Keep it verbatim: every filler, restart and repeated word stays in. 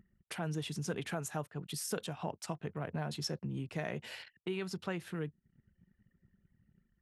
trans issues and certainly trans healthcare, which is such a hot topic right now, as you said, in the U K, being able to play through a